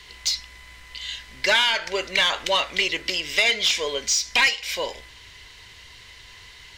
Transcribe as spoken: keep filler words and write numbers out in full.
God would not want me to be vengeful and spiteful.